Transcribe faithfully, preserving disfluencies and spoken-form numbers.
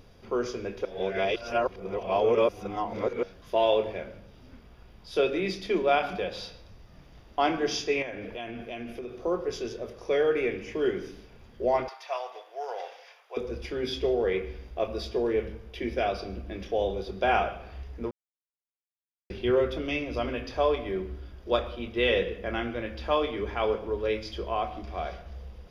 person that took the guy followed him. So these two leftists understand, and, and for the purposes of clarity and truth, want to tell the world what the true story of the story of two thousand twelve is about. And the hero to me is I'm going to tell you what he did, and I'm going to tell you how it relates to Occupy.